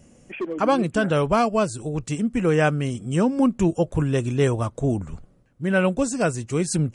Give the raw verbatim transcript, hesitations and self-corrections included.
Abangithandayo bayakwazi ukuthi impilo yami ngiyomuntu okhululekileyo kakhulu. Mina lonkosikazi Joyce